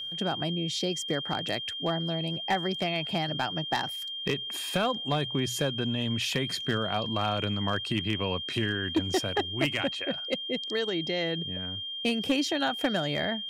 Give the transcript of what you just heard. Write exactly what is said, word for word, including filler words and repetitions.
about my new Shakespeare project, where I'm learning everything I can about Macbeth. It felt like we said the name Shakespeare out loud and the marquee people appeared and said, we gotcha. It really did. Yeah. In case you're not familiar,